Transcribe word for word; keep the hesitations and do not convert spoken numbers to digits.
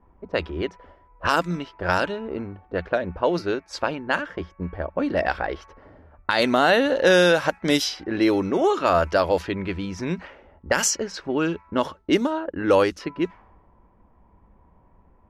Weitergeht, haben mich gerade in der kleinen Pause zwei Nachrichten per Eule erreicht. Einmal äh, hat mich Leonora darauf hingewiesen, dass es wohl noch immer Leute gibt,